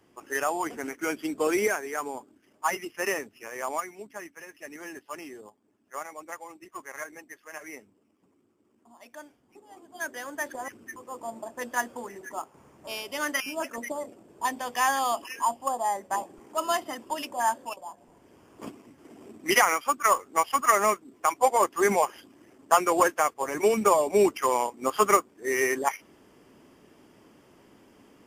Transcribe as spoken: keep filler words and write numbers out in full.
se grabó y se mezcló en cinco días, digamos, hay diferencia, digamos, hay mucha diferencia a nivel de sonido. Se van a encontrar con un disco que realmente suena bien. Y con, una pregunta que un poco con respecto al público. Eh, tengo entendido que ustedes han tocado afuera del país. ¿Cómo es el público de afuera? Mirá, nosotros nosotros no tampoco estuvimos dando vueltas por el mundo mucho. Nosotros, eh, la